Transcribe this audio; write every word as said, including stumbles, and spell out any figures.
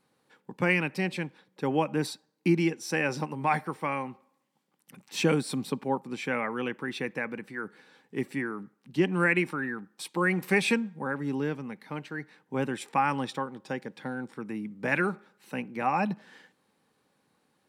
We're paying attention to what this idiot says on the microphone. It shows some support for the show. I really appreciate that. But if you're if you're getting ready for your spring fishing, wherever you live in the country, weather's finally starting to take a turn for the better, thank God.